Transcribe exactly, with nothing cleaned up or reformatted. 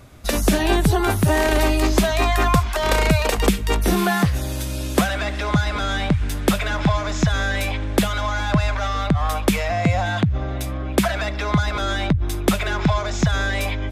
Just say it to my face, say it to my face, to my. Running back through my mind, looking out for a sign. Don't know where I went wrong, oh, yeah, yeah. Running back through my mind, looking out for a sign.